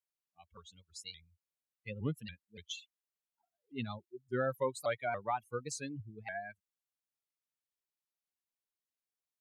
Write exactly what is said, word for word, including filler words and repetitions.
uh, person overseeing Halo Infinite, which, you know, there are folks like uh, Rod Ferguson who have